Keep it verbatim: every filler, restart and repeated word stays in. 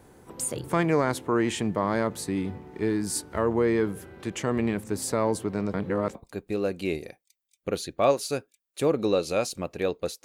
Final aspiration biopsy is our way of determining if the cells within the... Капилогея. Просыпался, тер глаза, смотрел по сторонам.